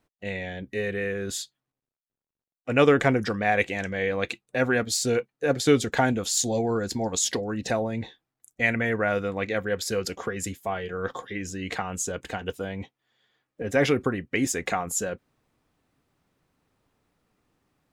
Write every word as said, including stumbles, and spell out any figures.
and it is another kind of dramatic anime. Like every episode, episodes are kind of slower. It's more of a storytelling anime rather than like every episode's a crazy fight or a crazy concept kind of thing. It's actually a pretty basic concept.